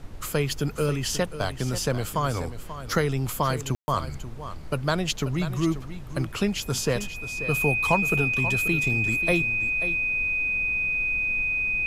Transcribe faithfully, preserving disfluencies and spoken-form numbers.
faced an early setback in the semi-final, trailing five to one, but managed to regroup and clinch the set before confidently defeating the eight